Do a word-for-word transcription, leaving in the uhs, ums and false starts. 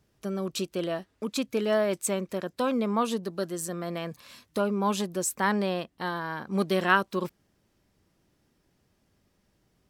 на учителя. Учителя е центъра. Той не може да бъде заменен. Той може да стане а, модератор.